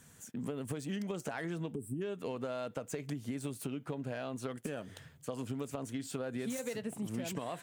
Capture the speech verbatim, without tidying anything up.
falls irgendwas Tragisches noch passiert oder tatsächlich Jesus zurückkommt her und sagt, ja. zwanzig fünfundzwanzig ist soweit, jetzt wischen wir auf,